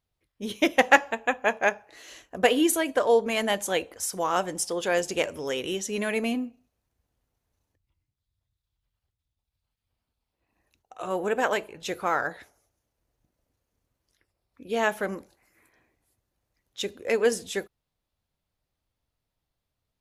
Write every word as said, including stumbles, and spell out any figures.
Yeah. But he's like the old man that's like suave and still tries to get with the ladies. You know what I mean? Oh, what about like Jakar? Yeah, from Ja- it was Ja-